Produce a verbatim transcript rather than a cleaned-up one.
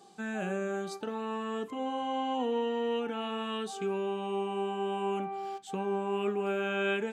nuestra adoración. Solo eres